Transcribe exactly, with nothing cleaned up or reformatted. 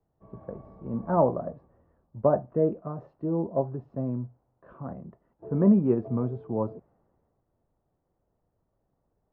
to face in our lives, but they are still of the same kind. For many years, Moses was